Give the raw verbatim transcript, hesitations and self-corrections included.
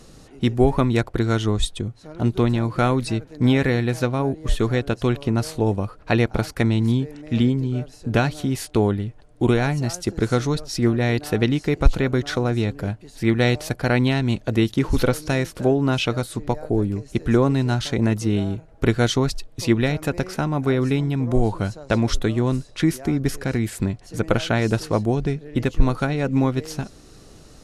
і Богам як прыгажосцю. Антоніо Гаўдзі не рэалізаваў усё гэта толькі на словах, але праз камяні, лініі, дахі і столі. У рэальнасці прыгажосць з'яўляецца вялікай патрэбай чалавека, з'яўляецца каранямі, ад якіх узрастае ствол нашага супакою і плёны нашай надзеі. Прыгажосць з'яўляецца таксама выяўленнем Бога, таму што Ён чысты і бескарысны, запрашае да свабоды і дапамагае адмовіцца